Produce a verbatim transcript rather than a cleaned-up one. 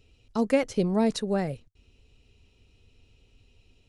I'll get him right away.